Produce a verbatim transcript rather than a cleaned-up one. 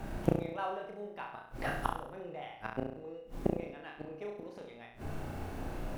มึงยังเล่าเรื่องที่พุ่งกลับอ่ะเอาไม่มึงแดกอ่ะมึงมึงอย่างนั้นอ่ะมึงคิดว่ากูรู้สึกยังไง